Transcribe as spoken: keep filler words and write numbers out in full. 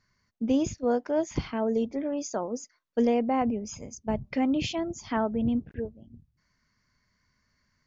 These workers have little resource for labor abuses, but conditions have been improving.